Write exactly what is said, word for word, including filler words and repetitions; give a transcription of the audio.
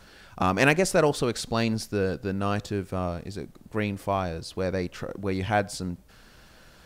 Um, and I guess that also explains the the night of uh, is it Green Fires, where they tr where you had some